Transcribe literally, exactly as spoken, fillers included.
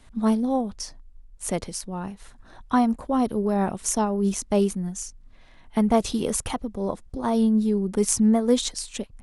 "My lord," said his wife, "I am quite aware of Saoui's baseness, and that he is capable of playing you this malicious trick.